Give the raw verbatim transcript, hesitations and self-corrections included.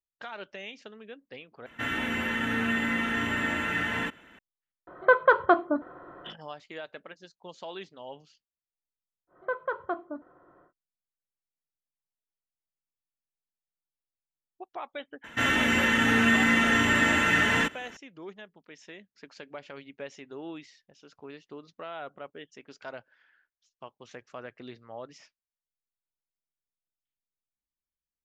Cara, tem, se eu não me engano, tem. Eu acho que até para esses consoles novos. Opa, P C... P S dois, né, pro P C. Você consegue baixar os de P S dois, essas coisas todas pra, pra P C, que os caras só conseguem fazer aqueles mods.